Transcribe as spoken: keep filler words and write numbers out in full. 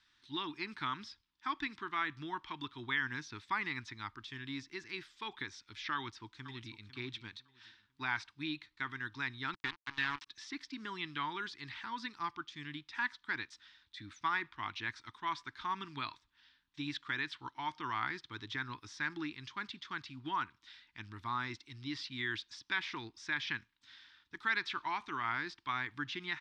Low incomes. Helping provide more public awareness of financing opportunities is a focus of Charlottesville community engagement. Last week, Governor Glenn Youngkin announced sixty million dollars in housing opportunity tax credits to five projects across the Commonwealth. These credits were authorized by the General Assembly in twenty twenty-one and revised in this year's special session. The credits are authorized by Virginia